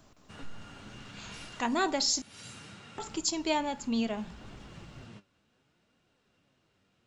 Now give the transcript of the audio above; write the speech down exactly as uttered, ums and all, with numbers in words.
Канада, Швеция, чемпионат мира.